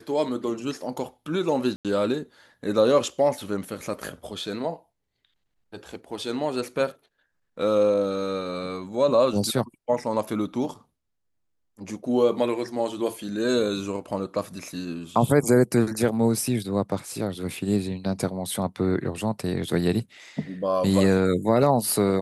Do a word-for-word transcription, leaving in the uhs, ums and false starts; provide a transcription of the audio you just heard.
toi me donne juste encore plus envie d'y aller. Et d'ailleurs, je pense que je vais me faire ça très prochainement. Et très prochainement, j'espère. Euh, voilà, je, Bien je sûr. pense qu'on a fait le tour. Du coup, euh, malheureusement, je dois filer. euh, Je reprends le taf d'ici. En fait, j'allais te le dire, moi aussi, je dois partir, je dois filer, j'ai une intervention un peu urgente et je dois y aller. Bah, Mais vas-y. euh, voilà, on se,